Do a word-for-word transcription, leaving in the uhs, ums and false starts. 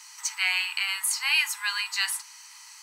today is today is really just